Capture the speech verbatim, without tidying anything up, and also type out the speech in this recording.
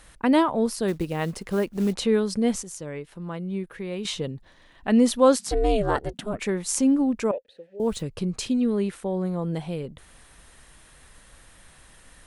I now also began to collect the materials necessary for my new creation, and this was to me like the torture of single drops of water continually falling on the head.